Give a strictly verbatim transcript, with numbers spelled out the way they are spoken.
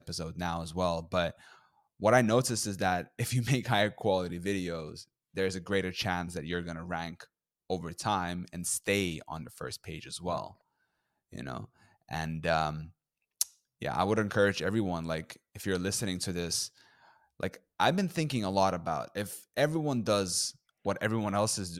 episode now as well. But what I noticed is that if you make higher quality videos, there's a greater chance that you're going to rank over time and stay on the first page as well, you know? And um, yeah, I would encourage everyone, like, if you're listening to this, like, I've been thinking a lot about if everyone does what everyone else is